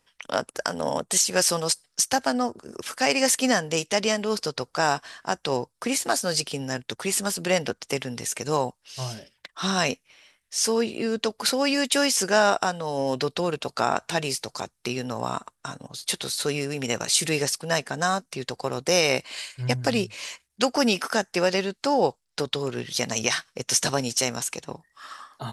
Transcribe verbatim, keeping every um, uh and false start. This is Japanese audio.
あ、あの、私はそのススタバの深入りが好きなんで、イタリアンローストとか、あとクリスマスの時期になるとクリスマスブレンドって出るんですけど、はい。はい。そういうとこ、そういうチョイスが、あの、ドトールとかタリーズとかっていうのは、あの、ちょっとそういう意味では種類が少ないかなっていうところで、うやっぱりん。どこに行くかって言われると、ドトールじゃないや、えっと、スタバに行っちゃいますけど。